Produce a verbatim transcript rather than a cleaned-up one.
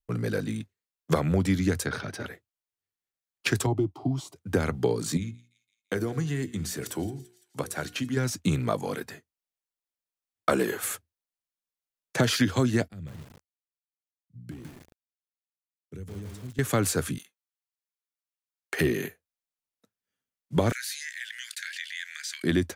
المللی و مدیریت خطره. کتاب پوست در بازی ادامه اینسرتو و ترکیبی از این موارده. الف. تشریح‌های عملی. ب. روایت‌های فلسفی. پ. بررسی علمی و تحلیلی مسائل